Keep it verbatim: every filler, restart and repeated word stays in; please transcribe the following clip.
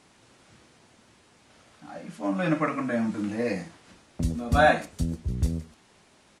ఐఫోన్లో వినపడకుండా ఏముంటుంది బాబాయ్.